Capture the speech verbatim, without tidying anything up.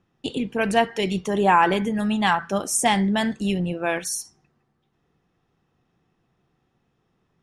Il progetto editoriale denominato Sandman Universe.